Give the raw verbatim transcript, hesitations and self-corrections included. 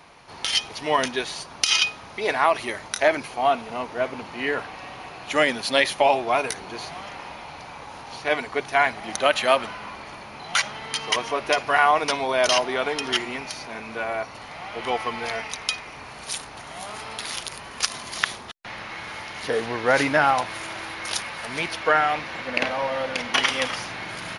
It's more in just being out here, having fun, you know, grabbing a beer, enjoying this nice fall weather, and just, just having a good time with your Dutch oven. So let's let that brown, and then we'll add all the other ingredients, and uh, we'll go from there. Okay, we're ready now. Our meat's brown. We're going to add all our other ingredients.